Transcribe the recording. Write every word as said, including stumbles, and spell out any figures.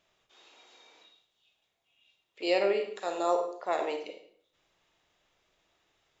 первый канал камеди